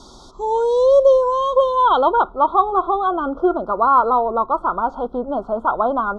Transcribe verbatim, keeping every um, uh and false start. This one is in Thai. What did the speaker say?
เฮ้ยดีมากเลยอ่ะแล้วแบบแล้วห้องแล้วห้องอันนั้นคือเหมือนกับว่าเราเราก็สามารถใช้ฟิตเนสใช้สระว่ายน้